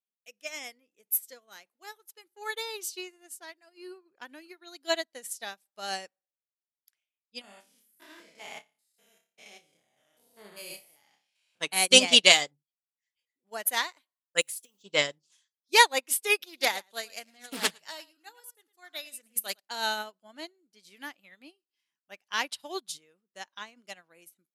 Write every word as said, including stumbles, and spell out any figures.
again, it's still like, well, it's been four days, Jesus. I know you. I know you're really good at this stuff, but you know, like and stinky yet, dead. What's that? Like stinky dead. Yeah, like stinky dead. Like, and they're like, uh, you know, it's been four days, and he's like, uh, woman, did you not hear me? Like, I told you that I am going to raise him